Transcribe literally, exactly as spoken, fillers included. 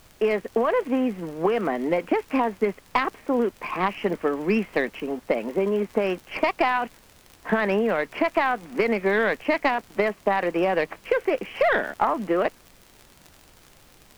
is one of these women that just has this absolute passion for researching things. And you say, check out honey, or check out vinegar, or check out this, that, or the other. She'll say, sure, I'll do it.